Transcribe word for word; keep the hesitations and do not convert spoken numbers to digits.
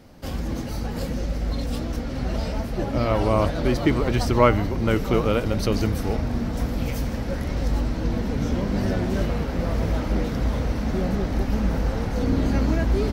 Oh wow, these people are just arriving, got no clue what they're letting themselves in for.